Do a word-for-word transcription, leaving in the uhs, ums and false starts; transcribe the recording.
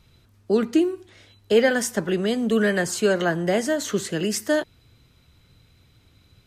Últim era l'establiment d'una nació irlandesa socialista